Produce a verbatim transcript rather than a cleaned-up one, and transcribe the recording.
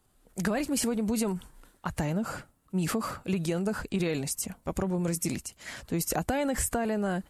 Говорить мы сегодня будем о тайнах, мифах, легендах и реальности. Попробуем разделить. То есть о тайнах Сталина